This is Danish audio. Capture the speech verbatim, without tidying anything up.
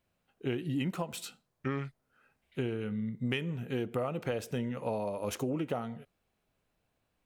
øh, i indkomst. Mm. Øh, men øh, børnepasning og, og skolegang